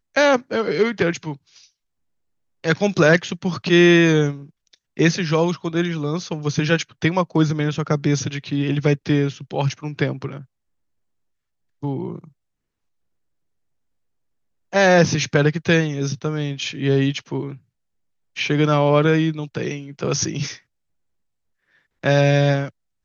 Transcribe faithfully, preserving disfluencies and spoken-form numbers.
É, eu, eu entendo, tipo, é complexo porque esses jogos, quando eles lançam, você já, tipo, tem uma coisa meio na sua cabeça de que ele vai ter suporte por um tempo, né? Tipo, é, você espera que tenha, exatamente. E aí, tipo, chega na hora e não tem. Então, assim, é.